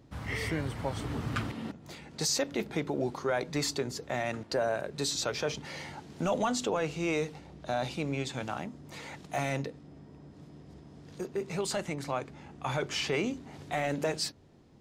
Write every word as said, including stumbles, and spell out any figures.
as soon as possible. Deceptive people will create distance and uh, disassociation. Not once do I hear uh, him use her name, and he'll say things like, I hope she, and that's